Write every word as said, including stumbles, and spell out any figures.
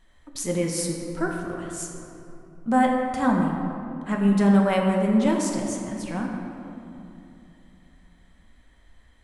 It is superfluous. But tell me, have you done away with injustice, Ezra?